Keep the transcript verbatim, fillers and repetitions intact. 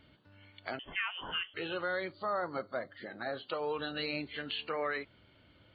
And is a very firm affection, as told in the ancient story